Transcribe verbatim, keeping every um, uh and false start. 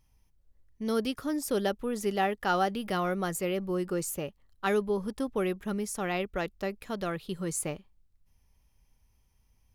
নদীখন ছোলাপুৰ জিলাৰ কাৱাদি গাঁৱৰ মাজেৰে বৈ গৈছে আৰু বহুতো পৰিভ্ৰমী চৰাইৰ প্ৰত্যক্ষদৰ্শী হৈছে।